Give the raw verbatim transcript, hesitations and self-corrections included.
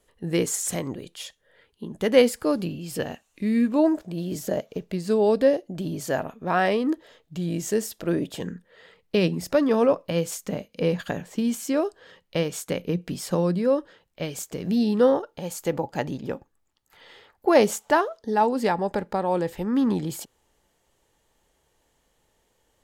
this sandwich. In tedesco diese Übung, diese Episode, dieser Wein, dieses Brötchen. E in spagnolo este ejercicio, este episodio, este vino, este bocadillo. Questa la usiamo per parole femminili